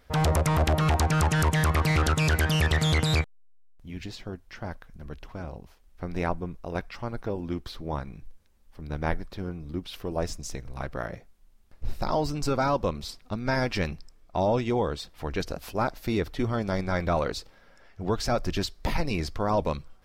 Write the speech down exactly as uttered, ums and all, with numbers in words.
You just heard track number twelve from the album Electronica Loops one from the Magnatune Loops for Licensing library. Thousands of albums, imagine, all yours for just a flat fee of two hundred ninety-nine dollars. It works out to just pennies per album.